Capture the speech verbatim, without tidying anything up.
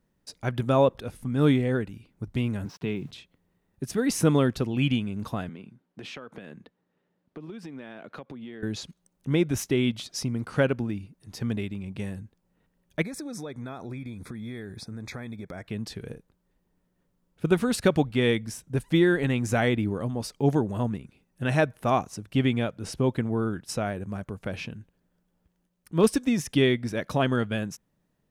I've developed a familiarity with being on stage. It's very similar to leading in climbing, the sharp end. But losing that a couple years made the stage seem incredibly intimidating again. I guess it was like not leading for years and then trying to get back into it. For the first couple gigs, the fear and anxiety were almost overwhelming, and I had thoughts of giving up the spoken word side of my profession. Most of these gigs at climber events